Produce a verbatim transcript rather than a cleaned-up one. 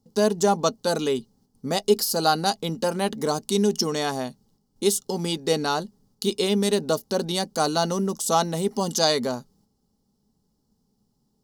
ਸੱਤਰ ਜਾਂ ਬਹੱਤਰ ਲਈ ਮੈਂ ਇੱਕ ਸਾਲਾਨਾ ਇੰਟਰਨੈੱਟ ਗ੍ਰਾਹਕੀ ਨੂੰ ਚੁਣਿਆ ਹੈ, ਇਸ ਉਮੀਦ ਦੇ ਨਾਲ ਕਿ ਇਹ ਮੇਰੇ ਦਫ਼ਤਰ ਦੀਆਂ ਕਾਲਾਂ ਨੂੰ ਨੁਕਸਾਨ ਨਹੀਂ ਪਹੁੰਚਾਏਗਾ।